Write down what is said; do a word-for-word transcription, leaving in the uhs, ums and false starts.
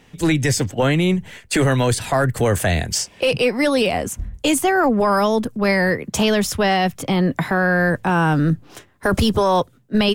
deeply disappointing to her most hardcore fans. It, it really is. Is there a world where Taylor Swift and her um, her people may